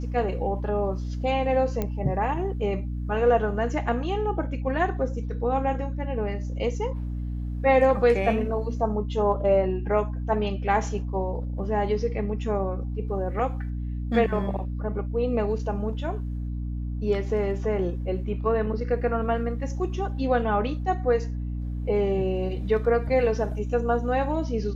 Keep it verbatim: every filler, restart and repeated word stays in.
música de otros géneros en general, eh, valga la redundancia. A mí en lo particular, pues si te puedo hablar de un género es ese, pero pues okay. también me gusta mucho el rock también clásico, o sea, yo sé que hay mucho tipo de rock, pero uh-huh. por ejemplo Queen me gusta mucho y ese es el, el tipo de música que normalmente escucho. Y bueno, ahorita pues eh, yo creo que los artistas más nuevos y sus